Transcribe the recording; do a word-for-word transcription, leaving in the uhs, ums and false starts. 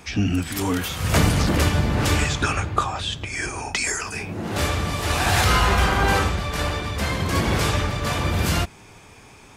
of yours is gonna cost you dearly.